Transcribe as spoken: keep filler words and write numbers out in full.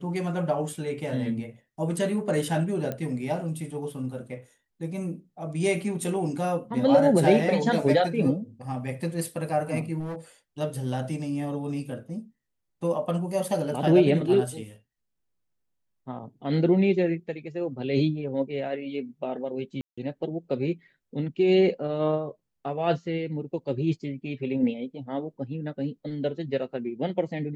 To के मतलब doubts लेके आ हम्म। जाएंगे। और बेचारी वो परेशान भी हो जाती होंगी यार उन चीजों को सुन करके। लेकिन अब ये है कि चलो उनका हाँ मतलब व्यवहार वो अच्छा भले ही है, परेशान उनका हो जाती हूँ। व्यक्तित्व, हाँ व्यक्तित्व इस प्रकार का है हाँ। कि वो मतलब झल्लाती नहीं है और वो नहीं करती। तो अपन को क्या उसका गलत हाँ तो फायदा वही भी है नहीं उठाना मतलब। चाहिए। हाँ अंदरूनी तरी- तरीके से वो भले ही ये हो कि यार ये बार बार वही चीज है, पर वो कभी उनके आ, आवाज से मुझको कभी इस चीज की फीलिंग नहीं आई कि हाँ वो कहीं ना कहीं अंदर से जरा सा भी वन परसेंट